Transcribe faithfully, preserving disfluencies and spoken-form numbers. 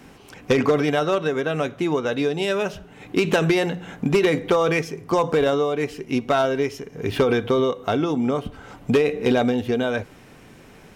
el coordinador de Verano Activo Darío Nievas y también directores, cooperadores y padres, y sobre todo alumnos de la mencionada escuela.